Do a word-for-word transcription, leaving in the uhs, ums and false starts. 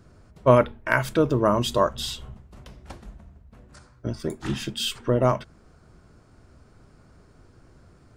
But after the round starts, I think we should spread out.